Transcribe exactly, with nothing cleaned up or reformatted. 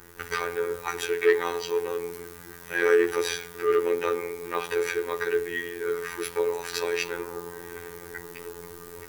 keine Einzelgänger, sondern, naja, irgendwas würde man dann nach der Filmakademie äh, Fußball aufzeichnen.